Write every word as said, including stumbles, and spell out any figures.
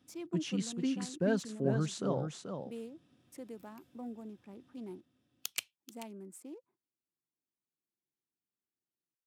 But she speaks best for herself. बे सोदोबा बंगनिफ्राय फैनाय जाय मोनसे